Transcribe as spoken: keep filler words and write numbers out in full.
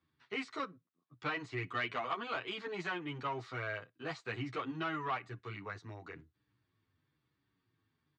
He's got plenty of great goals. I mean, look, even his opening goal for Leicester, he's got no right to bully Wes Morgan.